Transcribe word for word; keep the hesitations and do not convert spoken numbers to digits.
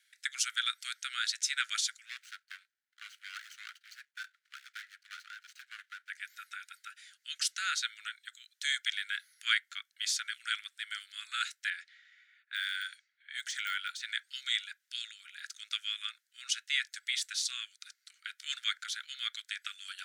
Ja kun se vielä toi tämän sit siinä vaiheessa, kun lapset on kasvaa isoiksi, niin sitten jotenkin tulee ajatus, että rupeat tekemään tätä, että onko tää semmonen joku tyypillinen paikka, missä ne unelmat nimenomaan lähtee öö, yksilöillä sinne omille poluille, että kun tavallaan on se tietty piste saavutettu, että on vaikka se oma kotitalo ja